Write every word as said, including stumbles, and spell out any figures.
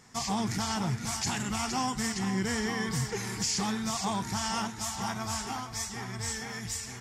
آخر کربلا بمیره، انشالله آخر کربلا بمیره.